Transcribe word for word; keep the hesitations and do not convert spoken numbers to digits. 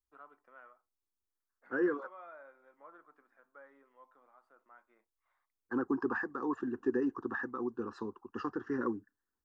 رهاب اجتماعي بقى. احكي لي انت ايوه. بقى المواد اللي كنت بتحبها، ايه المواقف اللي حصلت معاك ايه؟ انا كنت بحب قوي في الابتدائي، كنت بحب قوي الدراسات، كنت شاطر فيها قوي.